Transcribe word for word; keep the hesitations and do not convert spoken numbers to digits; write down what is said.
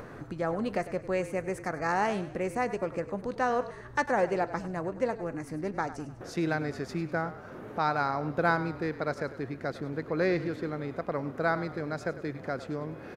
Pilla Única es que puede ser descargada e impresa desde cualquier computador a través de la página web de la Gobernación del Valle. Si la necesita para un trámite, para certificación de colegios, si la necesita para un trámite, una certificación